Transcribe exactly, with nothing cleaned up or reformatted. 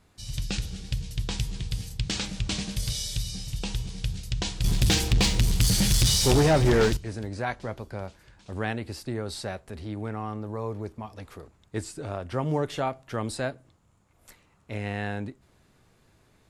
What we have here is an exact replica of Randy Castillo's set that he went on the road with Motley Crue. It's a drum workshop drum set, and